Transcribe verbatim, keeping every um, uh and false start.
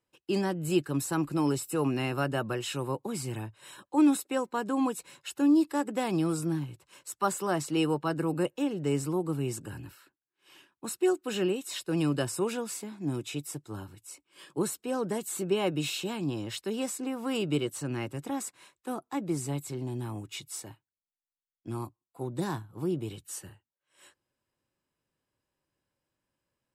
и над Диком сомкнулась темная вода большого озера, он успел подумать, что никогда не узнает, спаслась ли его подруга Эльда из логова изганов. Успел пожалеть, что не удосужился научиться плавать. Успел дать себе обещание, что если выберется на этот раз, то обязательно научится. Но куда выберется?